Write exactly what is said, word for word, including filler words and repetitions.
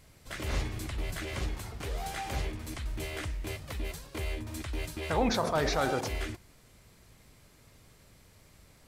Errungenschaft freigeschaltet.